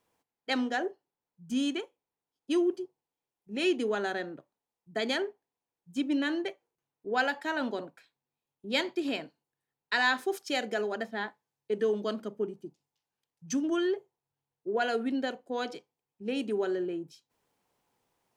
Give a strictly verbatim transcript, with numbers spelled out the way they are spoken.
ɗemgal, diide, ƴiwdi, leydi wala renndo, dañal, jibinande, wala kala gonka. Yanti heen alaa fof ceergal waɗataa e dow gonka politique, jumbulle wala windarkooje leydi walla leydi.